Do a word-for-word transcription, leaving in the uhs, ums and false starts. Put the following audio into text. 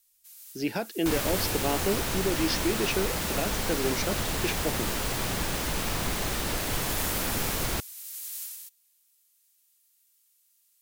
Sie hat in der Aussprache über die schwedische Ratspräsidentschaft gesprochen.